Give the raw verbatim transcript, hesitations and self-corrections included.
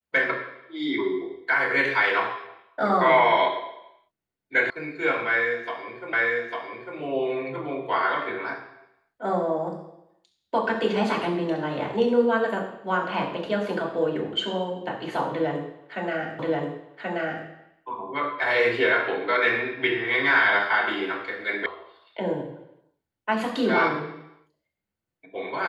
เป็นประเทศที่อยู่ใกล้ประเทศไทยเนาะแล้วก็เดินขึ้นเครื่องไปสองชั่วไปสองชั่วโมงชั่วโมงกว่าก็ถึงแล้วอ๋อปกติใช้สายการบินอะไรอะนี่นุ่นว่าเราจะวางแผนไปเที่ยวสิงคโปร์อยู่ช่วงแบบอีกสองเดือนข้างหน้าเดือนข้างหน้าผมก็แอร์เอเชียแล้วผมก็เน้นบินง่ายๆราคาดีเนาะเก็บเงินแบบเออไปสักกี่ก็วันผมว่า